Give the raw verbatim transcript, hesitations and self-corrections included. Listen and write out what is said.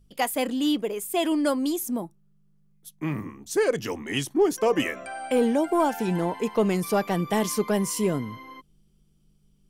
significa ser libre, ser uno mismo. Mm, ser yo mismo está bien. El lobo afinó y comenzó a cantar su canción.